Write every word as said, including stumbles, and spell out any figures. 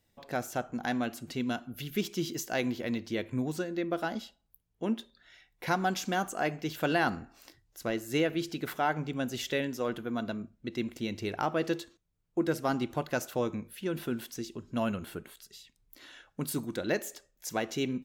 Podcasts hatten, einmal zum Thema, wie wichtig ist eigentlich eine Diagnose in dem Bereich und kann man Schmerz eigentlich verlernen? Zwei sehr wichtige Fragen, die man sich stellen sollte, wenn man dann mit dem Klientel arbeitet. Und das waren die Podcast-Folgen vierundfünfzig und neunundfünfzig. Und zu guter Letzt zwei Themen,